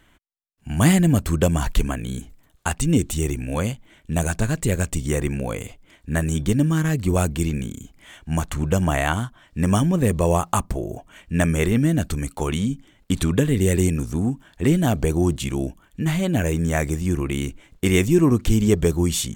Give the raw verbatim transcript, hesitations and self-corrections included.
Maya nĩ matunda ma kĩmani, atinĩtie rimwe na gatagatĩ agatigia rimwe, na ningĩ nĩ ma rangi wa ngirini. Matunda maya nĩ ma mũthemba wa apple na merĩ mena tũmĩkori. Itunda rĩrĩa rĩ nuthu rĩna mbegũ njirũ na hena raini ya gĩthiũrũrĩ ĩrĩa ĩthiũrũrũkĩirie mbegũ ici.